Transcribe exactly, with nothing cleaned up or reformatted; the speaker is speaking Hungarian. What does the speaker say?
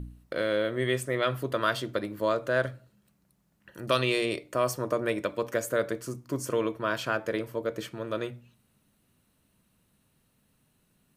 ö, művész néven fut, a másik pedig Walter. Dani, te azt mondtad még itt a podcast előtt, hogy tudsz róluk más háttérinfokat is mondani.